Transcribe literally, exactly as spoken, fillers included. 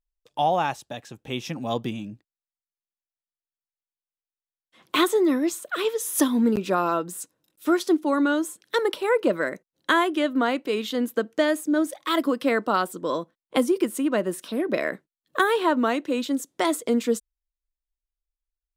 all aspects of patient well-being. As a nurse, I have so many jobs. First and foremost, I'm a caregiver. I give my patients the best, most adequate care possible, as you can see by this Care Bear. I have my patients' best interest